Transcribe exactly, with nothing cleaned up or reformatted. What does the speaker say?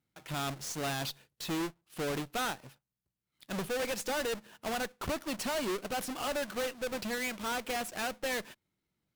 dot com slash two forty-five. And before we get started, I want to quickly tell you about some other great libertarian podcasts out there.